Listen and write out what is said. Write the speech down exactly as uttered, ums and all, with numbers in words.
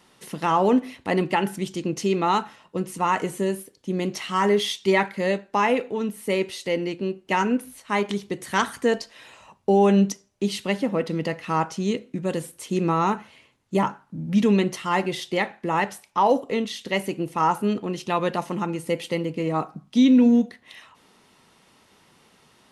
Frauen bei einem ganz wichtigen Thema. Und zwar ist es die mentale Stärke bei uns Selbstständigen ganzheitlich betrachtet. Und ich spreche heute mit der Kathi über das Thema, ja, wie du mental gestärkt bleibst, auch in stressigen Phasen. Und ich glaube, davon haben wir Selbstständige ja genug.